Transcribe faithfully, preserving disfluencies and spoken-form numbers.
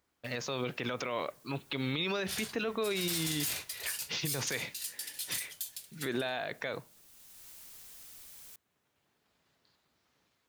Eso, porque el otro, que un mínimo despiste, loco, y, y no sé, la cago.